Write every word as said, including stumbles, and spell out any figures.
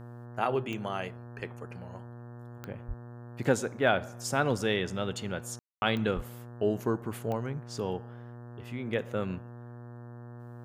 That would be my pick for tomorrow. Okay. Because, yeah, San Jose is another team that's kind of overperforming. So if you can get them